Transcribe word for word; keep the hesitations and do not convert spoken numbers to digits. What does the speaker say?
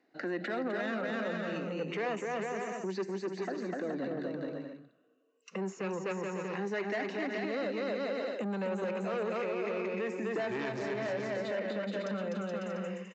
Because it drove around and the address was just was just apartment building. And so, so, so I was like, that can't be it. And then I was like, oh, okay, this is definitely it.